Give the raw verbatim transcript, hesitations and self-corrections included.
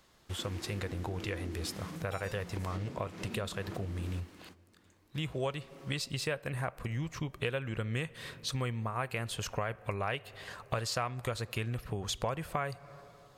som tænker, at det er en god idé at have investor. Der er der rigtig, rigtig mange, og det giver også rigtig god mening. Lige hurtigt, hvis I ser den her på YouTube eller lytter med, så må I meget gerne subscribe og like, og det samme gør sig gældende på Spotify.